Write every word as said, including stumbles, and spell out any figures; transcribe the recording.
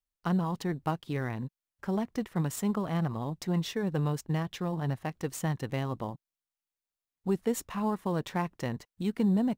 unaltered buck urine, collected from a single animal to ensure the most natural and effective scent available. With this powerful attractant, you can mimic